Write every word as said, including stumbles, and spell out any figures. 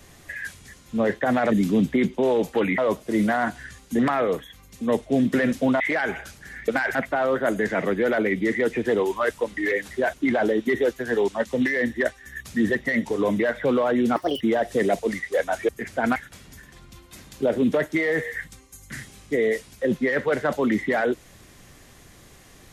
no están a ningún tipo política doctrina de llamados, no cumplen una social, están atados al desarrollo de la ley dieciocho cero uno de convivencia, y la ley dieciocho cero uno de convivencia dice que en Colombia solo hay una policía, que es la Policía Nacional. Están... El asunto aquí es que el pie de fuerza policial